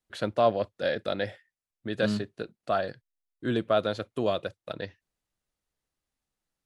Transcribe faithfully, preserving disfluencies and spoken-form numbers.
tavoitteita, niin miten mm. sitten, tai ylipäätänsä tuotetta, niin